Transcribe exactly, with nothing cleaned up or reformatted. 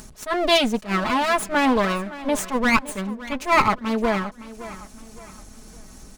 Some days ago, I asked my lawyer, Mister Ratson, to draw up my will.